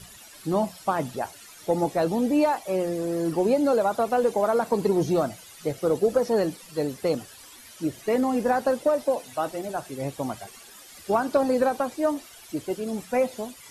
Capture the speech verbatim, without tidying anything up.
no falla. Como que algún día el gobierno le va a tratar de cobrar las contribuciones. Despreocúpese del, del tema. Si usted no hidrata el cuerpo, va a tener acidez estomacal. ¿Cuánto es la hidratación? Si usted tiene un peso